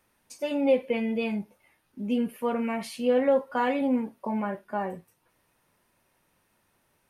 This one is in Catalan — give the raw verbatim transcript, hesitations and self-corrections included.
Revista independent d'informació local i comarcal.